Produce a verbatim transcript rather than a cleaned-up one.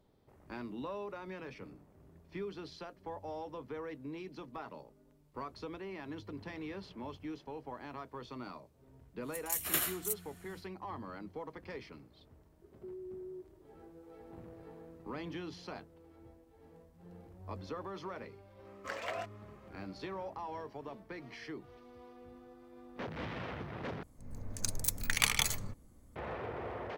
And load ammunition. Fuses set for all the varied needs of battle. Proximity and instantaneous, most useful for anti-personnel. Delayed action fuses for piercing armor and fortifications. Ranges set. Observers ready. And zero hour for the big shoot.